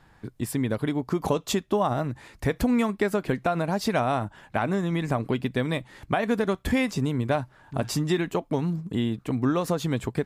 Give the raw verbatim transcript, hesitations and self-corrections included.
있습니다. 그리고 그 거취 또한 대통령께서 결단을 하시라라는 의미를 담고 있기 때문에 말 그대로 퇴진입니다. 아, 진지를 조금 이 좀 물러서시면 좋겠다.